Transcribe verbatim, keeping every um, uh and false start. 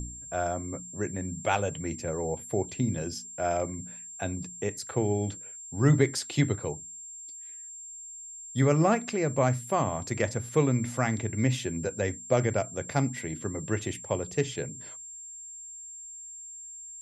um, written in ballad meter or fourteeners, um, and it's called Rubik's Cubicle. You are likelier by far to get a full and frank admission that they've buggered up the country from a British politician,